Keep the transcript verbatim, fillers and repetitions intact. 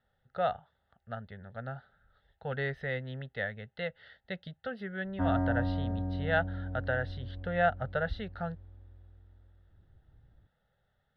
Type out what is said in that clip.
か、なんていうのかな、こう冷静に見てあげて、できっと自分には新しい道や新しい人や新しい環